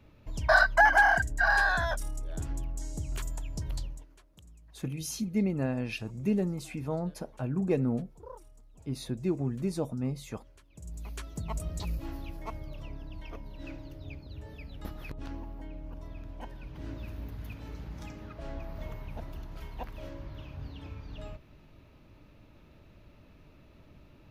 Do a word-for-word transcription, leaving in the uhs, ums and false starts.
Celui-ci déménage dès l'année suivante à Lugano et se déroule désormais sur